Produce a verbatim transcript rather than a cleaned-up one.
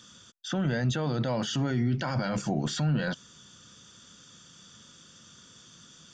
松原交流道是位于大阪府松原